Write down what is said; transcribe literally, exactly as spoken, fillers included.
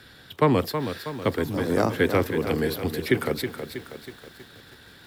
pamats, kāpēc mēs šeit atrodamies. Mums taču ir kāds, ir kāds, ir kāds, ir kāds.